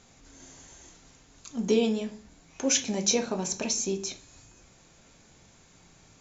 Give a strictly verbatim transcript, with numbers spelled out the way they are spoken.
дени пушкина чехова спросить